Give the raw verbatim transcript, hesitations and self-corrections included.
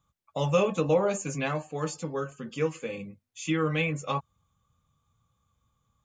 Although Dolores is now forced to work for Gylfaine, she remains up.